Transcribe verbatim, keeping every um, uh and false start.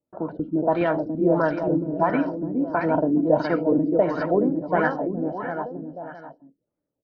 recursos materials i humans necessaris per a la realització correcta i segura de les feines.